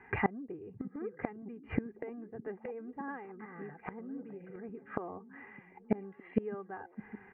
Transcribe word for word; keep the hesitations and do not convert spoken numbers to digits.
can be. Mm-hmm. You can be two things at the same time. You can be grateful and feel that